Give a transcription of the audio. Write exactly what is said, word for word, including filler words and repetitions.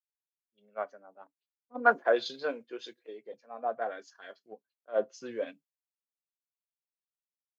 移民到加拿大，他们才真正就是可以给加拿大带来财富、呃资源。